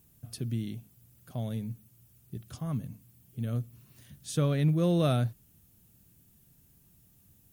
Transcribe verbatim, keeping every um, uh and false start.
to be calling it common, you know. So, and we'll uh,